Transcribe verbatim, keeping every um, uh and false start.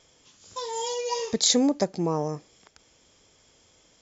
почему так мало